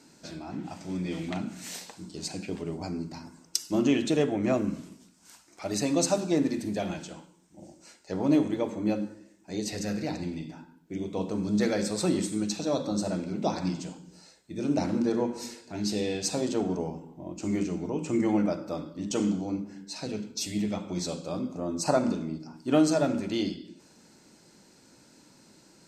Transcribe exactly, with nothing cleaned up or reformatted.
하지만 앞부분 내용만 함께 살펴보려고 합니다. 먼저 일 절에 보면 바리새인과 사두개인들이 등장하죠. 어, 대본에 우리가 보면 아, 이게 제자들이 아닙니다. 그리고 또 어떤 문제가 있어서 예수님을 찾아왔던 사람들도 아니죠. 이들은 나름대로 당시에 사회적으로, 어, 종교적으로 존경을 받던 일정 부분 사회적 지위를 갖고 있었던 그런 사람들입니다. 이런 사람들이